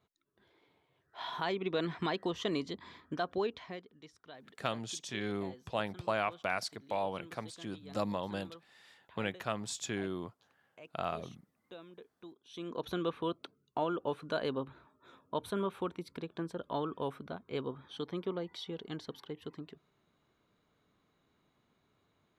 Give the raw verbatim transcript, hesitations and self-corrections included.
Hi everyone, my question is, the poet has described comes to playing playoff basketball, when it comes to the moment, when it comes to um, to sing option number fourth, all of the above. Option number fourth is correct answer, all of the above. So thank you, like, share and subscribe. So thank you.